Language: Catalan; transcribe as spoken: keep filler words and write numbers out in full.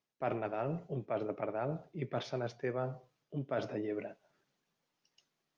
Per Nadal, un pas de pardal, i per Sant Esteve, un pas de llebre.